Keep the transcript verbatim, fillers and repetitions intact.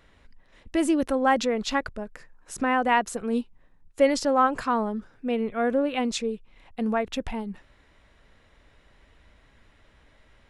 busy with the ledger and checkbook, smiled absently, finished a long column, made an orderly entry, and wiped her pen.